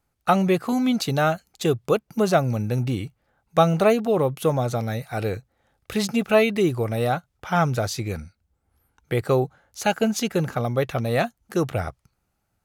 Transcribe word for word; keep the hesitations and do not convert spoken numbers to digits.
आं बेखौ मिन्थिना जोबोद मोजां मोनदों दि बांद्राय बरफ जमा जानाय आरो फ्रिजनिफ्राय दै गनाया फाहामजासिगोन; बेखौ साखोन-सिखोन खालामबाय थानाया गोब्राब।